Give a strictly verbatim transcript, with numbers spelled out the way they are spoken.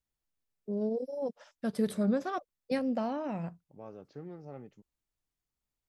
오, 야, 되게 젊은 사람 많이 한다. 맞아. 젊은 사람이 좀